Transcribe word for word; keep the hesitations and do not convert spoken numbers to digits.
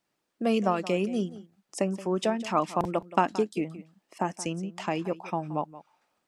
未來幾年，政府將投放六百億元發展體育項目